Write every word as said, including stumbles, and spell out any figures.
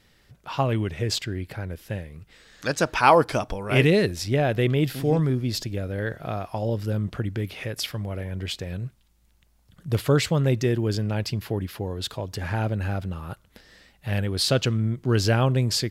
Hollywood history kind of thing. That's a power couple, right? It is. Yeah. They made four mm-hmm. movies together. Uh, all of them pretty big hits from what I understand. The first one they did was in nineteen forty-four. It was called To Have and Have Not. And it was such a resounding success